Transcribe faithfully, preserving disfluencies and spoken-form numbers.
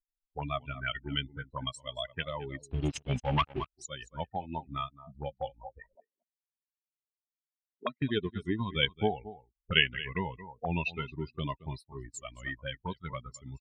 Ponavljam, argumente Tomasa Lakera o isporučkom pomaku sa jednopolnog na dvopolno telo. Laker je dokazivao da je pol, pre nego rod, ono što je društveno konstruisano i da je potreba da se muško